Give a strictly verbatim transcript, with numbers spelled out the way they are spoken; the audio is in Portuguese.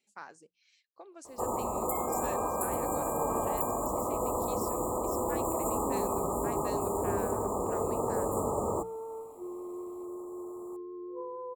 fase. Como vocês já têm muitos anos, vai, agora no projeto, vocês sentem que isso isso vai incrementando? Vai dando pra pra aumentar?